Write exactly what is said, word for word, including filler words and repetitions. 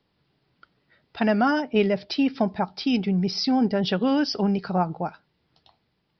Panama et Lefty font partie d'une mission dangereuse au Nicaragua.